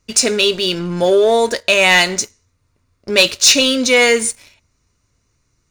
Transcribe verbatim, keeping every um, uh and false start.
to maybe mold and make changes